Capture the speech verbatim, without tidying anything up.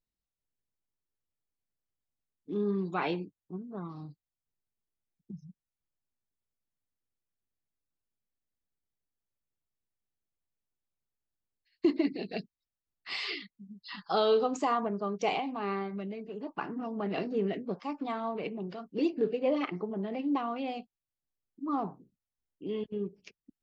Ừ, vậy đúng rồi. Ừ, không sao, mình còn trẻ mà, mình nên thử thách bản thân mình ở nhiều lĩnh vực khác nhau để mình có biết được cái giới hạn của mình nó đến đâu ấy em, đúng không? Ừ.